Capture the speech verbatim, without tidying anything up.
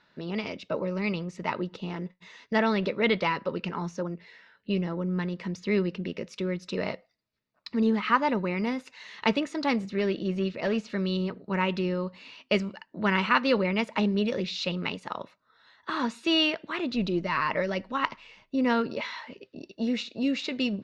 manage, but we're learning so that we can not only get rid of debt, but we can also, when, you know, when money comes through, we can be good stewards to it. When you have that awareness, I think sometimes it's really easy, at least for me, what I do is when I have the awareness, I immediately shame myself. Oh, see, why did you do that? Or like, why, you know, you sh- you should be